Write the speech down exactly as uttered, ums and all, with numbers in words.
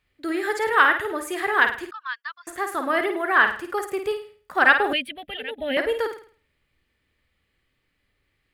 ଦୁଇ ହଜାର ଆଠ ମସିହାର ଆର୍ଥିକ ମାନ୍ଦାବସ୍ଥା ସମୟରେ ମୋର ଆର୍ଥିକ ସ୍ଥିତି ଖରାପ ହୋଇଯିବ ବୋଲି ମୁଁ ଭୟଭୀତ